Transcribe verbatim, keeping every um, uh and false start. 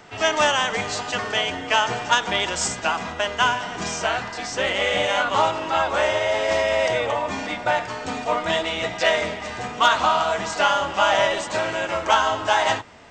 When when I reached Jamaica, I made a stop and I'm sad to say I'm on my way. Won't be back for many a day. My heart is down, my head is turning around. I have